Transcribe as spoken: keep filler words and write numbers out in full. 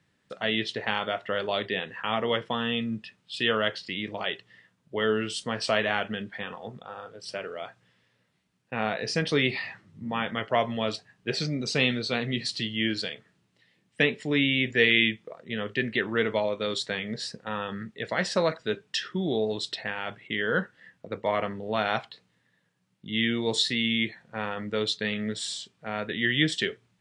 I used to have after I logged in. How do I find C R X D E Lite? Where's my site admin panel, uh, et cetera. Uh, essentially, my, my problem was this isn't the same as I'm used to using. Thankfully, they you know didn't get rid of all of those things. Um, if I select the Tools tab here at the bottom left, you will see um, those things uh, that you're used to.